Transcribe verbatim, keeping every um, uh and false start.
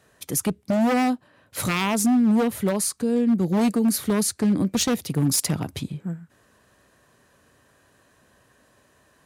Es gibt nur Phrasen, nur Floskeln, Beruhigungsfloskeln und Beschäftigungstherapie. Hm.